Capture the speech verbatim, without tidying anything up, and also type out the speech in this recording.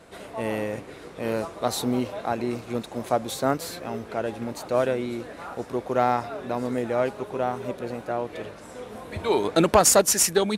É, é, assumir ali junto com o Fábio Santos, é um cara de muita história, e vou procurar dar o meu melhor e procurar representar a altura. Bidu, ano passado você se deu muito